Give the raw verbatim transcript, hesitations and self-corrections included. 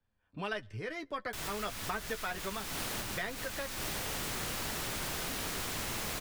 मलाई धेरै पटक आउन बाध्य पारेकोमा ब्याङ्कका